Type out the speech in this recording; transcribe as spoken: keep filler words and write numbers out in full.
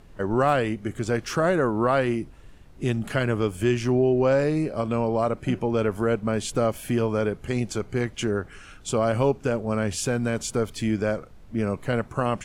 I write because I try to write in kind of a visual way. I know a lot of people that have read my stuff feel that it paints a picture. So I hope that when I send that stuff to you, that, you know, kind of prompts